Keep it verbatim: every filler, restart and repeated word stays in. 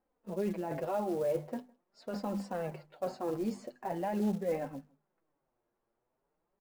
Rue de la Graouette, soixante-cinq, trois cent dix à Laloubert